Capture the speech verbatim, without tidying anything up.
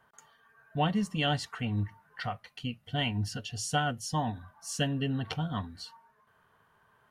Why does the ice cream truck keep playing such a sad song, Send in the Clowns?